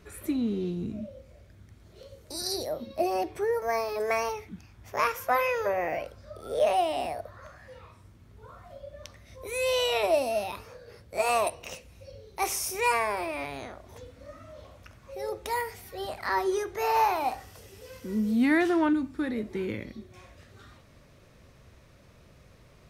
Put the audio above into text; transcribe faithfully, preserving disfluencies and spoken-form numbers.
Sim. E eu, eu put my, my, my farmer. Yeah. Yeah. Look. A sound. Who got me? Are you bad? You're the one who put it there.